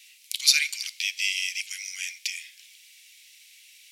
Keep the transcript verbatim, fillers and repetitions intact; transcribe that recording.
Cosa ricordi di, di quei momenti?